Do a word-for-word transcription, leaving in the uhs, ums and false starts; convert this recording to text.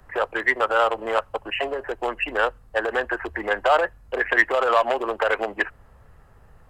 Discuția privind aderarea României la spațiul Schengen se conține elemente suplimentare referitoare la modul în care vom discuta